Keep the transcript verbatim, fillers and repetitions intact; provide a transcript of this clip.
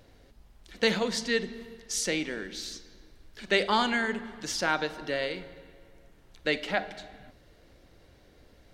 They hosted seders. They honored the Sabbath day. They kept